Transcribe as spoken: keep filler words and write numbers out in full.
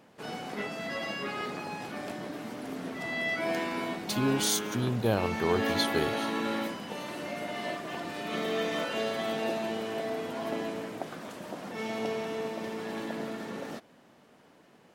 Tears streamed down Dorothy's face.